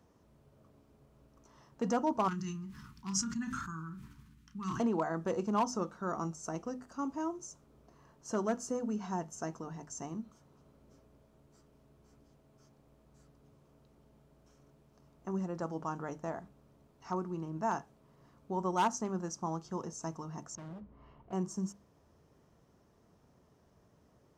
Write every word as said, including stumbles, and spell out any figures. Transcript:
The double bonding also can occur, well, anywhere, but it can also occur on cyclic compounds. So let's say we had cyclohexane, and we had a double bond right there. How would we name that? Well, the last name of this molecule is cyclohexane, and since